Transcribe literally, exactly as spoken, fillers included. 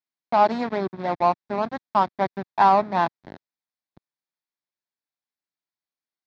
Saudi Arabia while still under contract with Al Nassr.